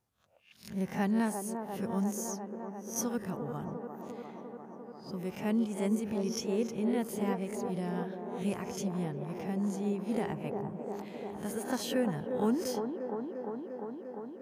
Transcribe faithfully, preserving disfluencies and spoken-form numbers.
Wir können das für uns zurückerobern. So, wir können die Sensibilität in der Cervix wieder reaktivieren. Wir können sie wiedererwecken. Das ist das Schöne. Und